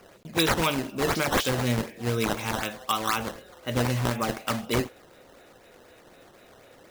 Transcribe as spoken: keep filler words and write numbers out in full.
this one, this match doesn't really have a lot of, it doesn't have like a big